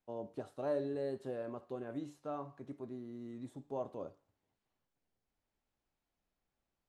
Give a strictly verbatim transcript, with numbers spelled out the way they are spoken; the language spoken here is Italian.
O piastrelle, c'è mattone a vista? Che tipo di, di supporto è?